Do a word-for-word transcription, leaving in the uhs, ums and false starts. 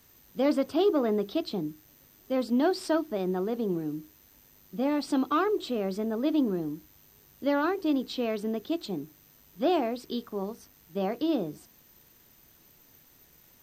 There's a table in the kitchen. There's no sofa in the living room. There are some armchairs in the living room. There aren't any chairs in the kitchen. There's equals there is.